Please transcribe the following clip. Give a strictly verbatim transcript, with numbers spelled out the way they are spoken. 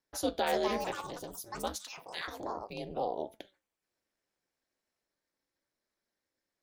Vasodilator mechanisms must therefore be involved.